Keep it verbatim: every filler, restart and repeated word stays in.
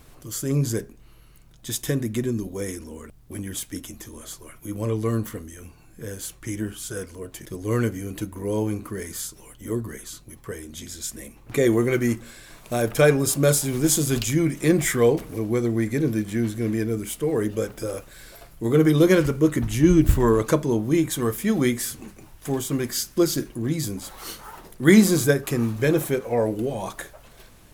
those things that just tend to get in the way, Lord, when you're speaking to us, Lord. We want to learn from you, as Peter said, Lord, to, to learn of you and to grow in grace, Lord, your grace, we pray in Jesus' name. Okay, we're going to be, I've titled this message, this is a Jude intro. Well, whether we get into Jude is going to be another story, but uh, we're going to be looking at the book of Jude for a couple of weeks or a few weeks for some explicit reasons, reasons that can benefit our walk